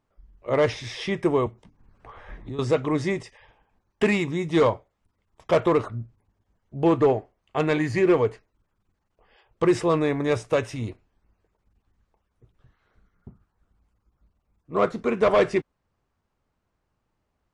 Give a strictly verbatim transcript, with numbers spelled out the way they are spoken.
рассчитываю загрузить три видео, в которых буду анализировать присланные мне статьи. Ну а теперь давайте